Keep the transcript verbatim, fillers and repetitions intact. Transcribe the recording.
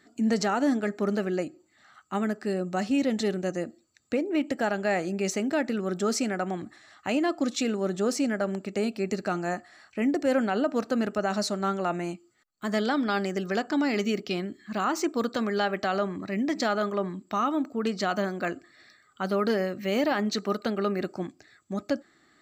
இந்த ஜாதகங்கள் பொருந்தவில்லை. அவனுக்கு பகீர் என்று இருந்தது. பெண் வீட்டுக்காரங்க இங்கே செங்காட்டில் ஒரு ஜோசியனிடமும் ஐநாக்குறிச்சியில் ஒரு ஜோசியனிடமும் கிட்டேயும் கேட்டிருக்காங்க. ரெண்டு பேரும் நல்ல பொருத்தம் இருப்பதாக சொன்னாங்களாமே. அதெல்லாம் நான் இதில் விளக்கமாக எழுதியிருக்கேன். ராசி பொருத்தம் இல்லாவிட்டாலும் ரெண்டு ஜாதகங்களும் பாவம் கூடி ஜாதகங்கள். அதோடு வேறு அஞ்சு பொருத்தங்களும் இருக்கும். மொத்த